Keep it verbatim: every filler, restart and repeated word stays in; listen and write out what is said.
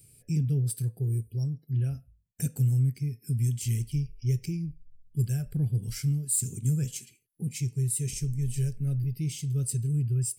і довгостроковий план для економіки в бюджеті, який буде проголошено сьогодні ввечері. Очікується, що бюджет на дві тисячі двадцять другий - двадцять